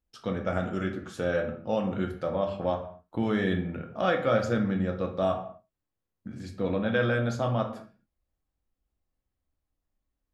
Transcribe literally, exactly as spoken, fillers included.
uskoni tähän yritykseen on yhtä vahva kuin aikaisemmin. Ja tota, siis tuolla on edelleen ne samat